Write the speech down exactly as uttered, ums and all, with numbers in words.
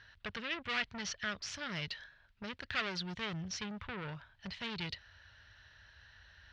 but the very brightness outside made the colours within seem poor and faded.